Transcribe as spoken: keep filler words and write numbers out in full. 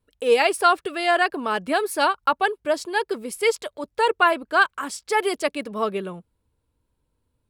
AI सॉफ्टवेयरक माध्यमसँ अपन प्रश्नक विशिष्ट उत्तर पाबि कऽ आश्चर्यचकित भऽ गेलहुँ।